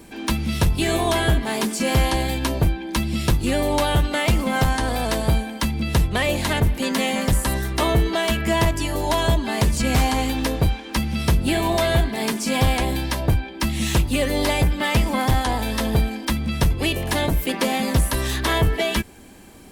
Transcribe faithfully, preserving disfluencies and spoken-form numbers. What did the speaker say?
You are my gem, you are my world, my happiness. Oh my God, you are my gem, you are my gem. You light my world with confidence.